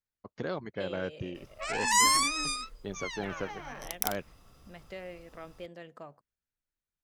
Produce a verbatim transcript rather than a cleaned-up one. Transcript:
No creo, Micaela, de ti. Eh, Eso. Piensa, piensa. a ver, A ver, me estoy rompiendo el coco.